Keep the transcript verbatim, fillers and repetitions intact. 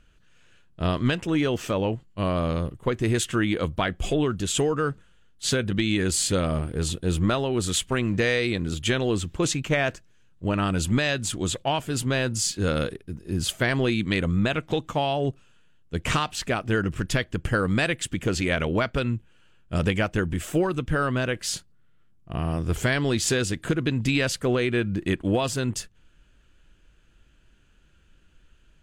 Uh, mentally ill fellow, uh, quite the history of bipolar disorder, said to be as, uh, as, as mellow as a spring day and as gentle as a pussycat, went on his meds, was off his meds. Uh, his family made a medical call. The cops got there to protect the paramedics because he had a weapon. Uh, they got there before the paramedics. Uh, the family says it could have been de-escalated. It wasn't.